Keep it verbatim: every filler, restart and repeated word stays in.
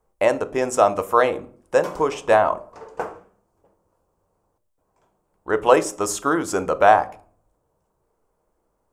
and the pins on the frame, then push down. Replace the screws in the back.